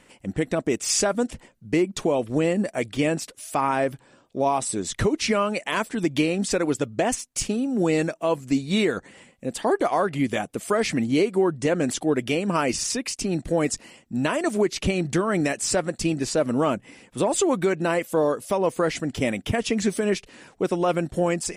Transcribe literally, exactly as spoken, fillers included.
and picked up its seventh Big twelve win against five losses. Coach Young, after the game, said it was the best team win of the year. And it's hard to argue that. The freshman, Yegor Demon, scored a game-high sixteen points, nine of which came during that seventeen to seven run. It was also a good night for our fellow freshman Cannon Catchings, who finished with eleven points.